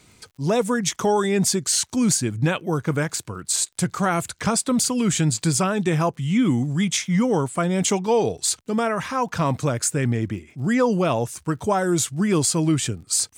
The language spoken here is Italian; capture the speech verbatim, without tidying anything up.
Leverage Corient's exclusive network of experts to craft custom solutions designed to help you reach your financial goals, no matter how complex they may be. Real wealth requires real solutions.